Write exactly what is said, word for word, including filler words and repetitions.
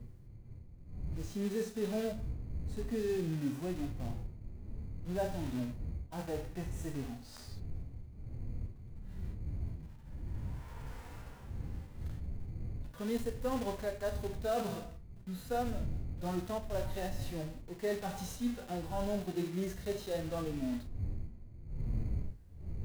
Et si nous espérons ce que nous ne voyons pas, nous l'attendons avec persévérance. Du premier septembre au quatre octobre, nous sommes dans le temps pour la création, auquel participe un grand nombre d'églises chrétiennes dans le monde.